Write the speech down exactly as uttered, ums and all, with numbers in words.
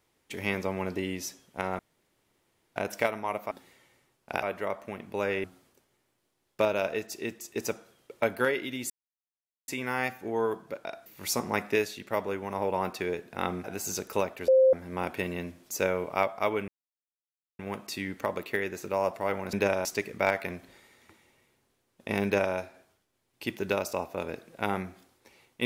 Get your hands on one of these. Uh, it's got a modified uh, draw point blade, but uh, it's it's it's a a great E D C knife, or for something like this, you probably want to hold on to it. Um, this is a collector's item, in my opinion, so I, I wouldn't want to probably carry this at all. I'd probably want to uh, stick it back and and uh, keep the dust off of it. Um,